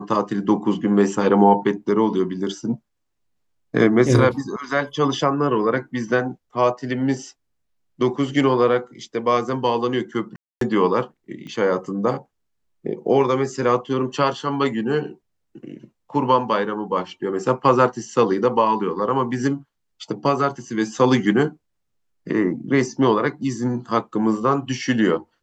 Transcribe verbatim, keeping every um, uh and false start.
tatili dokuz gün vesaire muhabbetleri oluyor bilirsin. Ee, mesela Evet. biz özel çalışanlar olarak bizden tatilimiz dokuz gün olarak işte bazen bağlanıyor, köprü diyorlar e, iş hayatında. E, orada mesela atıyorum çarşamba günü e, Kurban Bayramı başlıyor. Mesela pazartesi salıyı da bağlıyorlar ama bizim işte pazartesi ve salı günü e, resmi olarak izin hakkımızdan düşülüyor.